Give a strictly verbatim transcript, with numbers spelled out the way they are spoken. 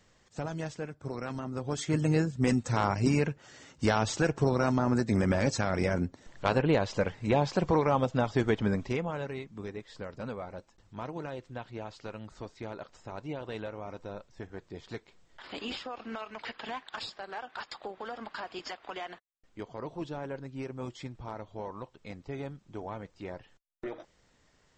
Salam yaşlar, programmamıza hoş geldiniz. Men Tahir. Yaşlar programmamızı dinlemeye çağıryan. Qadirli yaşlar, yaşlar programmasına söhbetimizin temaları bugünkü sizlerden ibaret. Mar vilayetindagi yaşların sosial-iqtisadi ýagdaýlary barada söhbetleşlik. İş orunlaryny köpürak açdalar, gatgogular mukadijak bolýan. Ýokary hujaýlaryny girmek üçin parahorluk entegem dowam etýär.